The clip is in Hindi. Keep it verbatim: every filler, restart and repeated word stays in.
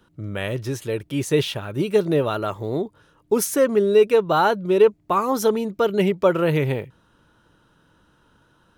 मैं जिस लड़की से शादी करने वाला हूँ, उससे मिलने के बाद मेरे पाँव ज़मीन पर नहीं पड़ रहे हैं।